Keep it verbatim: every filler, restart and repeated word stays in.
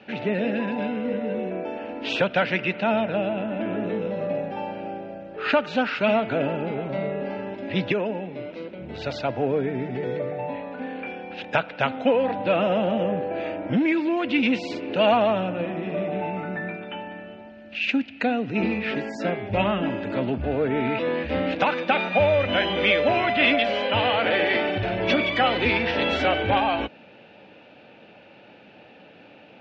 Где все та же гитара, шаг за шагом ведет за собой. В такт аккордом мелодии старой чуть колышется бант голубой. В такт аккордом мелодии старой чуть колышется бант.